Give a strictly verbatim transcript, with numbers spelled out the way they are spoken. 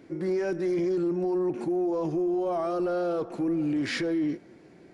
بيده الملك وهو على كل شيء